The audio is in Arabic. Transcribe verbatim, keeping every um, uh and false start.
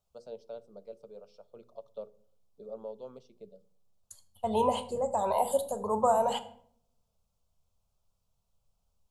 مثلا يشتغل في مجال فبيرشحوا لك اكتر، بيبقى الموضوع ماشي كده. خليني احكي لك عن اخر تجربة انا